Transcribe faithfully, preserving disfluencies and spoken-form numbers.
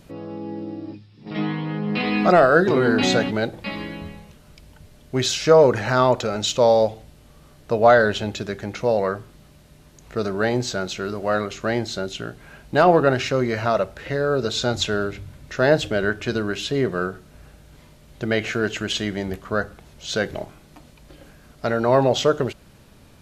On our earlier segment, we showed how to install the wires into the controller for the rain sensor, the wireless rain sensor. Now we're going to show you how to pair the sensor transmitter to the receiver to make sure it's receiving the correct signal. Under normal circumstances,